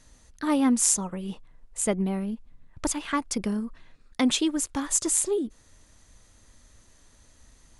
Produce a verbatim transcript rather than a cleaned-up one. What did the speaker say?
"I am sorry," said Mary, "but I had to go, and she was fast asleep."